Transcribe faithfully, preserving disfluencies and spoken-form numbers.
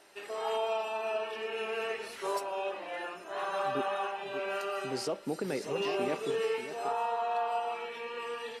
بالظبط، ممكن ما يقدرش ياخد